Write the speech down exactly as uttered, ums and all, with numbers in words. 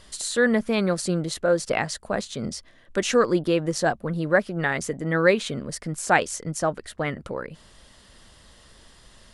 Sir Nathaniel seemed disposed to ask questions, but shortly gave this up when he recognized that the narration was concise and self-explanatory.